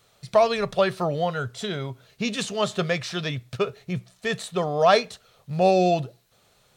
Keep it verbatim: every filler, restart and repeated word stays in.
He's probably going to play for one or two. He just wants to make sure that he put he fits the right mold